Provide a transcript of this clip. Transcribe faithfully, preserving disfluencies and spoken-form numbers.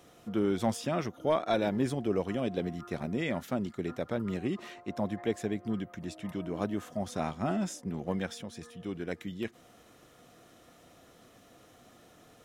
deux anciens, je crois, à la Maison de l'Orient et de la Méditerranée. Et enfin, Nicoletta Palmieri est en duplex avec nous depuis les studios de Radio France à Reims. Nous remercions ces studios de l'accueillir.